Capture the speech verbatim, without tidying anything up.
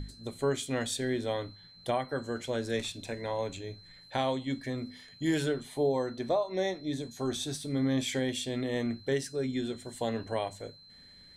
the first in our series on Docker virtualization technology, how you can use it for development, use it for system administration, and basically use it for fun and profit.